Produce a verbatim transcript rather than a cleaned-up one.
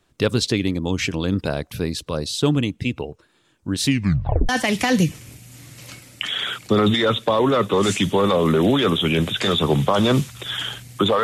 devastating emotional impact faced by so many people receiving. Alcalde. Buenos días, Paula, a todo el equipo de la W y a los oyentes que nos acompañan. Pues a ver,